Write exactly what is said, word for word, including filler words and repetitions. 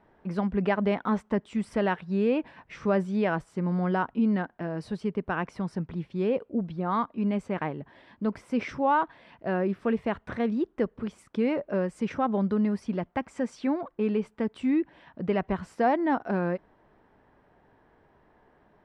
Exemple, garder un statut salarié, choisir à ces moments-là une euh, société par action simplifiée ou bien une S R L. Donc ces choix, euh, il faut les faire très vite puisque euh, ces choix vont donner aussi la taxation et les statuts de la personne. Euh,